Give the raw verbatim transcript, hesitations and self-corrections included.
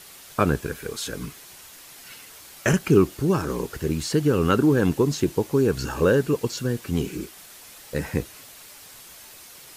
A netrefil jsem. Hercule Poirot, který seděl na druhém konci pokoje, vzhlédl od své knihy.